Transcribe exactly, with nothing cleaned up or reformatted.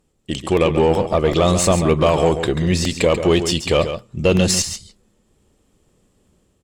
Il collabore avec l'ensemble baroque Musica Poetica d'Annecy.